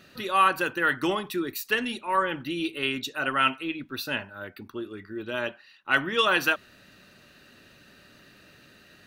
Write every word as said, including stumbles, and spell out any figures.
The odds that they're going to extend the R M D age at around eighty percent. I completely agree with that. I realize that